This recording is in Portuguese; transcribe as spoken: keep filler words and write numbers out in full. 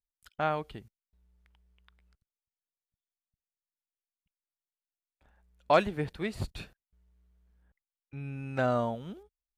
Ah, ok. Oliver Twist? Não.